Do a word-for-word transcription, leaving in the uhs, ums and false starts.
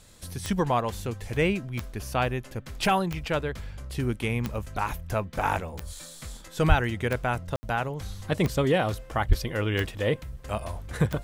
to supermodels. So today we've decided to challenge each other to a game of bathtub battles. So Matt, are you good at bathtub battles? I think so, yeah. I was practicing earlier today. Uh-oh.